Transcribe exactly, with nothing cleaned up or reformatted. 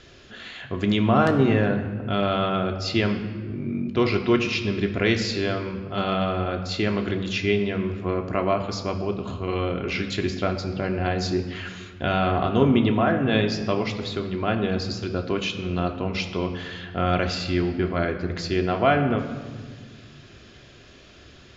внимание э, тем тоже точечным репрессиям, э, тем ограничениям в правах и свободах э, жителей стран Центральной Азии, э, оно минимальное из-за того, что все внимание сосредоточено на том, что э, Россия убивает Алексея Навального.